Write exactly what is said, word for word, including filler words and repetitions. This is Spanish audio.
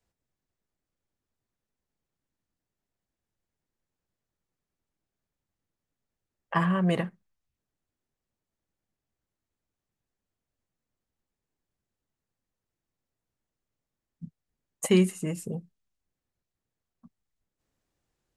Ah, mira. Sí, sí, sí, sí.